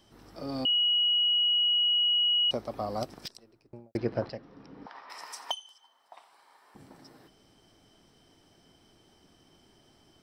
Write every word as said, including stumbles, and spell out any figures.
uh, setup alat. Jadi kita cek.